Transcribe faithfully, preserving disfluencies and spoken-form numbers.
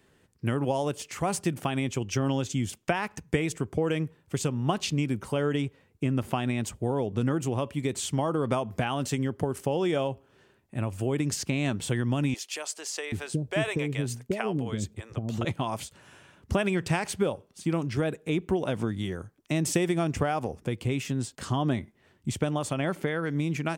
NerdWallet's trusted financial journalists use fact-based reporting for some much-needed clarity in the finance world. The Nerds will help you get smarter about balancing your portfolio and avoiding scams so your money is just as safe as betting against the Cowboys in the playoffs. Planning your tax bill so you don't dread April every year. And saving on travel. Vacations coming. You spend less on airfare, it means you're not